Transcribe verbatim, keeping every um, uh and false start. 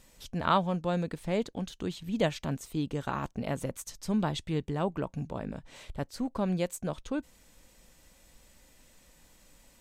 Ahornbäume gefällt und durch widerstandsfähigere Arten ersetzt, zum Beispiel Blauglockenbäume. Dazu kommen jetzt noch Tulpen.